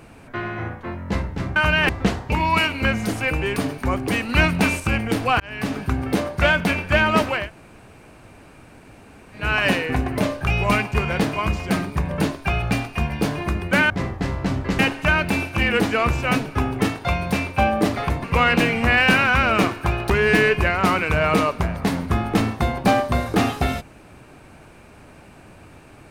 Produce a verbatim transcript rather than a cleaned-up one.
Who is Mississippi? Must be Mississippi's wife. Dressed in Delaware. Night, going to that function. There at Tuxedo Junction. Burning hair way down in Alabama.